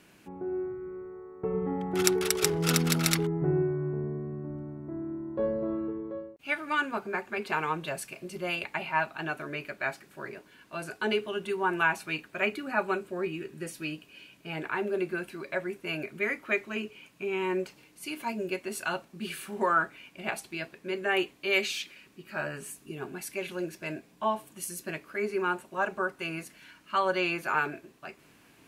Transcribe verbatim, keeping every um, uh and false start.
Hey everyone, welcome back to my channel. I'm Jessica, and today I have another makeup basket for you. I was unable to do one last week, but I do have one for you this week, and I'm going to go through everything very quickly and see if I can get this up before it has to be up at midnight-ish, because, you know, my scheduling's been off. This has been a crazy month, a lot of birthdays, holidays, um, like